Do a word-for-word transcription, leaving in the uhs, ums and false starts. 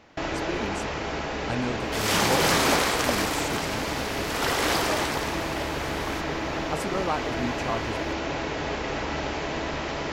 Speeds. I know that there are lots of as a rollout of new charges